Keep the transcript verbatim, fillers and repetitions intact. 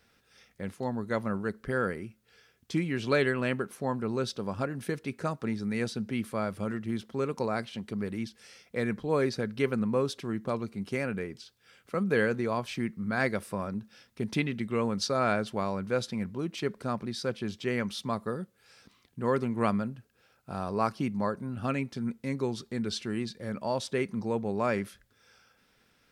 and former Governor Rick Perry. Two years later, Lambert formed a list of one hundred fifty companies in the S and P five hundred whose political action committees and employees had given the most to Republican candidates. From there, the offshoot MAGA Fund continued to grow in size while investing in blue-chip companies such as J M Smucker, Northrop Grumman, uh, Lockheed Martin, Huntington Ingalls Industries, and Allstate and Global Life.